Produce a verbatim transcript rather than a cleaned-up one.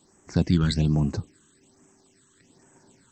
expectativas del mundo.